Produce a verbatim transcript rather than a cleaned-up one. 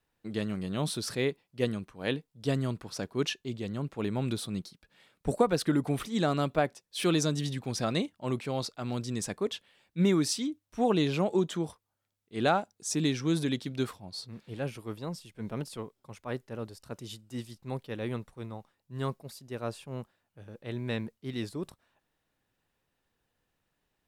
Gagnant-gagnant, ce serait gagnante pour elle, gagnante pour sa coach et gagnante pour les membres de son équipe. Pourquoi ? Parce que le conflit, il a un impact sur les individus concernés, en l'occurrence Amandine et sa coach, mais aussi pour les gens autour. Et là, c'est les joueuses de l'équipe de France. Et là, je reviens, si je peux me permettre, sur quand je parlais tout à l'heure de stratégie d'évitement qu'elle a eue en ne prenant ni en considération euh, elle-même et les autres.